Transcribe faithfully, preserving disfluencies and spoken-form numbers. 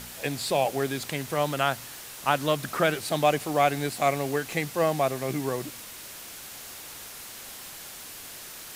and saw where this came from, and I, I'd love to credit somebody for writing this. I don't know where it came from. I don't know who wrote it.